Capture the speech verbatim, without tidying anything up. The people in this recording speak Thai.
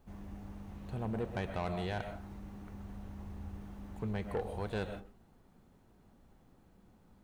ถ้าเราไม่ได้ไปตอนนี้คุณไมโกะเขาจะ